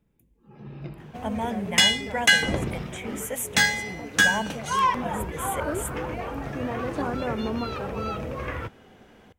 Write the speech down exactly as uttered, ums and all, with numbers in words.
Among nine brothers and two sisters, Ramu was the sixth.